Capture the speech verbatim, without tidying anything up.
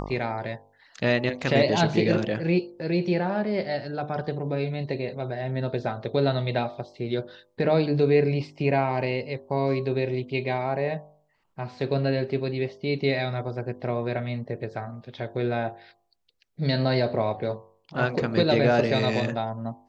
tirare. Eh, neanche a me Cioè, piace anzi, ri- piegare. ri- ritirare è la parte probabilmente che, vabbè, è meno pesante, quella non mi dà fastidio, però il doverli stirare e poi doverli piegare a seconda del tipo di vestiti è una cosa che trovo veramente pesante, cioè quella mi annoia proprio. Ah, Anche a que- me quella penso sia una piegare, condanna.